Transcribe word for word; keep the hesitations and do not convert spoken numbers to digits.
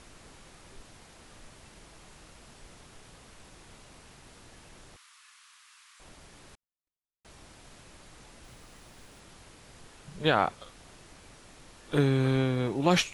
Ya eee, Ulaş